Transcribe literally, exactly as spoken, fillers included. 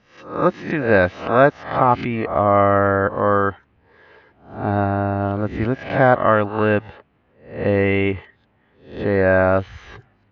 let's do this. Let's copy our, or, uh, let's see, let's cat our lib a J S